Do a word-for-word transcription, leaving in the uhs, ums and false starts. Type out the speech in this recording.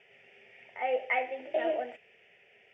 I, I think that one's